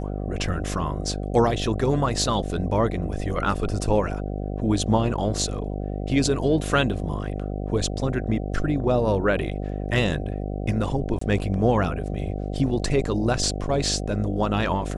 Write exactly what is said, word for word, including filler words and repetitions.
returned Franz, "or I shall go myself and bargain with your Afotatora, who is mine also. He is an old friend of mine, who has plundered me pretty well already, and, in the hope of making more out of me, he will take a less price than the one I offer